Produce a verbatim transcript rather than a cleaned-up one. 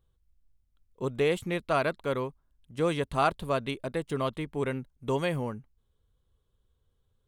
ਉਦੇਸ਼ ਨਿਰਧਾਰਤ ਕਰੋ ਜੋ ਯਥਾਰਥਵਾਦੀ ਅਤੇ ਚੁਣੌਤੀਪੂਰਨ ਦੋਵੇਂ ਹੋਣ।